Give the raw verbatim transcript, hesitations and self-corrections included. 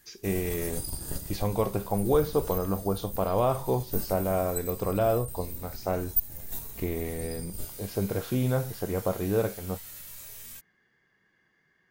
Eh, si son cortes con hueso, poner los huesos para abajo, se sala del otro lado con una sal que es entre fina, que sería parrillera, que no